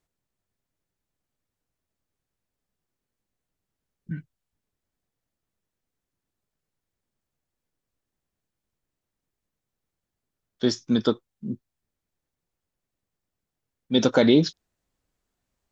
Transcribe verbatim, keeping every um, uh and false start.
Pues me, to- me tocaría